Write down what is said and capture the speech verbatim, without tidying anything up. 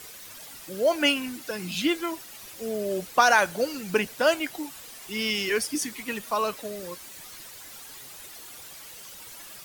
o Homem Intangível, o Paragon britânico, e eu esqueci o que, que ele fala com...